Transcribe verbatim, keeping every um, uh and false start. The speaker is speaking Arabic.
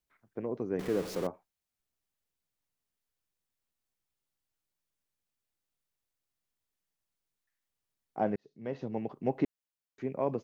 في نقطة زي كده بصراحة. أنا ماشي، هم ممكن اه بس